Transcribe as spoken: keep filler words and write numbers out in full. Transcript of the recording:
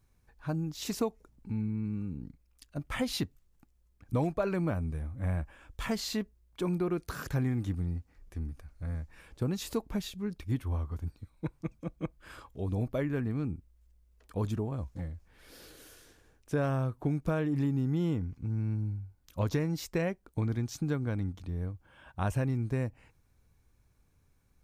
한 시속 음, 한 팔십 너무 빠르면 안 돼요. 예, 팔십 정도로 탁 달리는 기분이 듭니다. 예, 저는 시속 팔십을 되게 좋아하거든요. 어, 너무 빨리 달리면 어지러워요. 예. 자, 공팔일이 님이 음, 어젠 시댁, 오늘은 친정 가는 길이에요. 아산인데